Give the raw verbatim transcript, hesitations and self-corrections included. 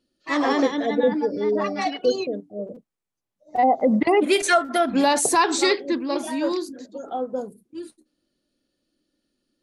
أنا أنا أنا أنا did plus subject plus used